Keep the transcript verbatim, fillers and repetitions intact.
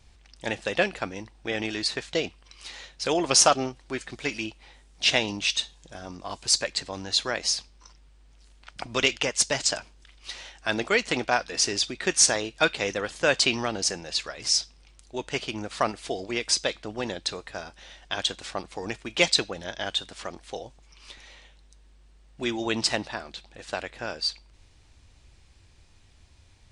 And if they don't come in, we only lose fifteen. So all of a sudden, we've completely changed um, our perspective on this race. But it gets better. And the great thing about this is we could say, okay, there are thirteen runners in this race. We're picking the front four. We expect the winner to occur out of the front four. And if we get a winner out of the front four, we will win ten pounds if that occurs.